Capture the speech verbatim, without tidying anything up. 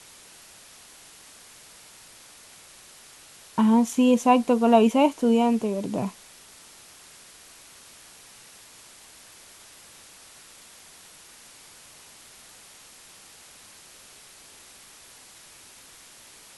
Ajá, sí, exacto, con la visa de estudiante, ¿verdad?